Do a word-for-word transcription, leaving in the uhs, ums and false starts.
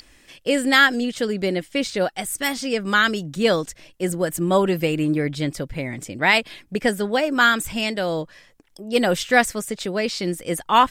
is not mutually beneficial, especially if mommy guilt is what's motivating your gentle parenting, right? Because the way moms handle, you know, stressful situations is often